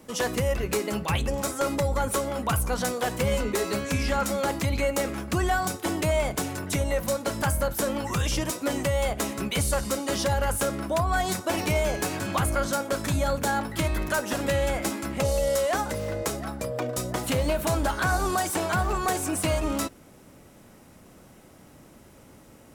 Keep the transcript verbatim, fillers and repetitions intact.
Тергедиң байдың кызы болгон соң башка жанга тең бердиң. Үй жагыңа келгенем гүл алып түндө, телефонду тастапсың өшүрүп мүлдө. Беш саат күндө жарасып болайык бирге, башка жанды кыялдап кетип кап жүрмө. Телефонду алмайсың, алмайсың сен.